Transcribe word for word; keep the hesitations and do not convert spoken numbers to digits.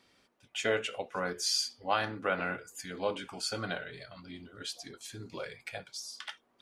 The church operates Weinbrenner Theological Seminary on the University of Findlay campus.